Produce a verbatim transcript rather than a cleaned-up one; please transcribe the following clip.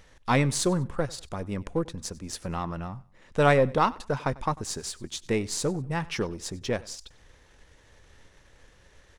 I am so impressed by the importance of these phenomena that I adopt the hypothesis which they so naturally suggest.